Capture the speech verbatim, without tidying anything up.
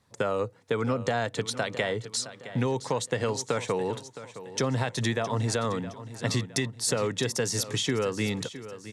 though, they would not dare touch that gate, nor cross the hill's threshold. John had to do that on his own, and he did so just as his pursuer leaned